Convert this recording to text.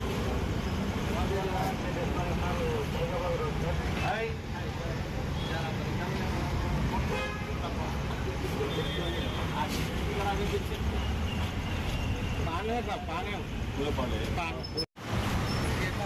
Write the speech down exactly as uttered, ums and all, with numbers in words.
Hai. Jalan panen Pak, panen. Belum panen. Panen.